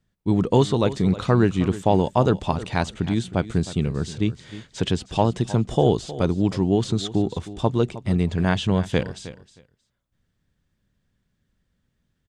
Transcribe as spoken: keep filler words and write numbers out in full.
We would also like to encourage you to follow other podcasts produced by Princeton University, such as Politics and Polls by the Woodrow Wilson School of Public and International Affairs.